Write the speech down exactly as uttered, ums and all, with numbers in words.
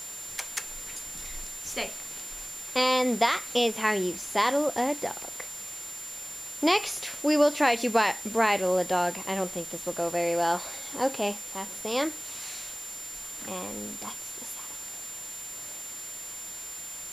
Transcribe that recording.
Stay. And that is how you saddle a dog. Next, we will try to bri bridle a dog. I don't think this will go very well. Okay, that's Sam. And that's the saddle.